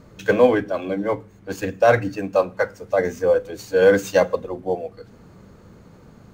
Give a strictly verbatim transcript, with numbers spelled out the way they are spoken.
новый там намек, то есть ретаргетинг там как-то так сделать, то есть эр эс и по-другому как.